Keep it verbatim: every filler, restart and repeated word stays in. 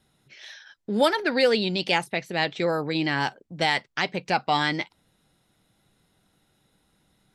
One of the really unique aspects about your arena that I picked up on